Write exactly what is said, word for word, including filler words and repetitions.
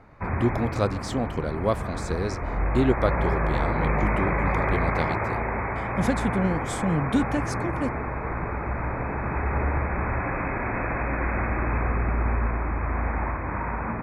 de contradiction entre la loi française et le pacte européen, mais plutôt une complémentarité. En fait, ce sont deux textes complets.